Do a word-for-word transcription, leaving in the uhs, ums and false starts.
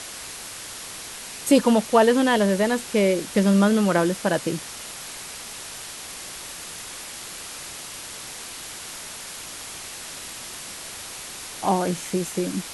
Sí, como cuál es una de las escenas que, que son más memorables para ti. Ay, sí, sí.